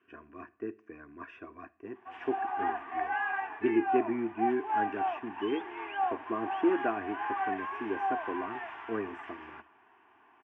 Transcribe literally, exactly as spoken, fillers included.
Hocam vahdet veya mahşa vahdet çok özlüyor. Birlikte büyüdüğü ancak şimdi toplantıya dahi katılması yasak olan o insanlar.